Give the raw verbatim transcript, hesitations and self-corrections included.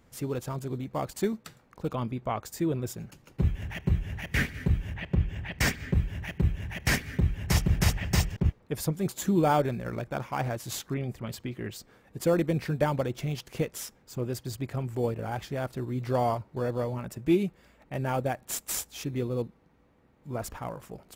See what it sounds like with Beatbox two? Click on Beatbox two and listen. If something's too loud in there, like that hi-hat's just screaming through my speakers, it's already been turned down, but I changed kits, so this has become void. I actually have to redraw wherever I want it to be, and now that should be a little less powerful.